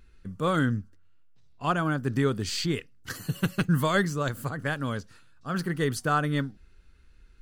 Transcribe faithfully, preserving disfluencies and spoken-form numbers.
Boom. I don't want to have to deal with the shit. And Vogue's like, fuck that noise. I'm just going to keep starting him.